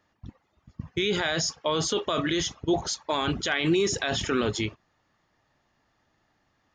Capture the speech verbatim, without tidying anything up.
He has also published books on Chinese astrology.